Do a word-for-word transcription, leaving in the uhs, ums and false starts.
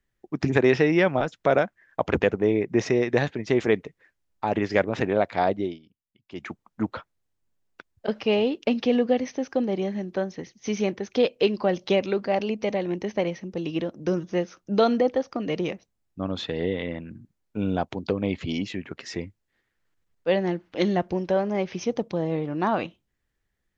Utilizaría ese día más para aprender de, de, ese, de esa experiencia diferente, arriesgarme a salir a la calle y, y que yu- yuca. Ok, ¿en qué lugares te esconderías entonces? Si sientes que en cualquier lugar literalmente estarías en peligro, ¿dónde, es- dónde te esconderías? No, no sé, en, en la punta de un edificio, yo qué sé. Pero en el- en la punta de un edificio te puede ver un ave.